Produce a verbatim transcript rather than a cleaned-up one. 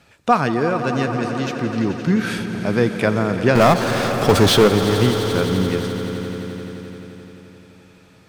Par ailleurs, Daniel Meslich publie au P U F avec Alain Biala, professeur émérite à l'université